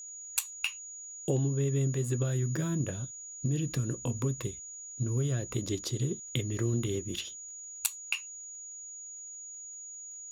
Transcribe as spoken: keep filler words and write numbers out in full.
Omubebembezi ba Uganda Milton Obote niwe yategyekire emirundi ebiri.